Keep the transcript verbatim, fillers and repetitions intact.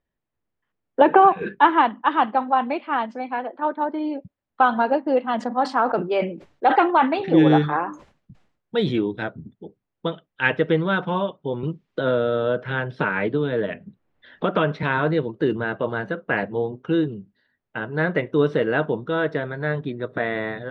แล้วก็อาหารอาหารกลางวันไม่ทานใช่ไหมคะเท่าเท่าที่ฟังมาก็คือทานเฉพาะเช้ากับเย็นแล้วกลางวันไม่หิคือวเหรอคะไม่หิวครับบางอาจจะเป็นว่าเพราะผมเอ่อทานสายด้วยแหละเพราะตอนเช้าเนี่ยผมตื่นมาประมาณสักแปดโมงครึ่งอาบน้ำแต่งตัวเสร็จแล้วผมก็จะมานั่งกินกาแฟ